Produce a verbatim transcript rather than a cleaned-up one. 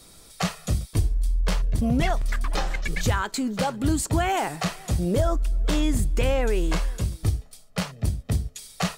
Milk, ja to the blue square. Milk is dairy.